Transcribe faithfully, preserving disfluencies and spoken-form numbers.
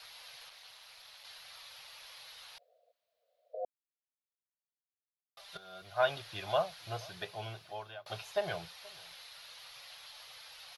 Ee, hangi firma? Nasıl? Onun orada yapmak istemiyor musun?